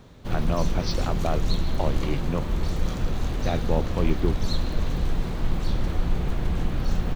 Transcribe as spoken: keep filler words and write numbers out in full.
حنا فصل اول آیه نه در باب‌های دو.